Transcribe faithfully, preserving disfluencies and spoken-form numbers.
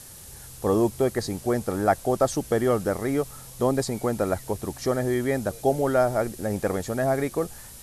producto de que se encuentra la cota superior del río, donde se encuentran las construcciones de viviendas como las, las intervenciones agrícolas,